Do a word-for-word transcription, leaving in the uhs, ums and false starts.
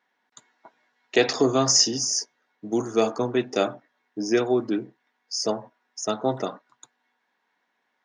quatre-vingt-six boulevard Gambetta, zéro deux, cent Saint-Quentin